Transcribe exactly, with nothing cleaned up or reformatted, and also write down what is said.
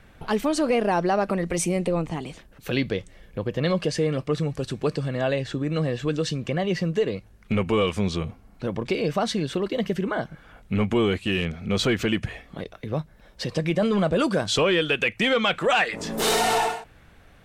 Alfonso Guerra hablaba con el presidente González. Felipe, lo que tenemos que hacer en los próximos presupuestos generales es subirnos el sueldo sin que nadie se entere. No puedo, Alfonso. ¿Pero por qué? Es fácil, solo tienes que firmar. No puedo, es que no soy Felipe. Ahí, ahí va. Se está quitando una peluca. Soy el detective McBride.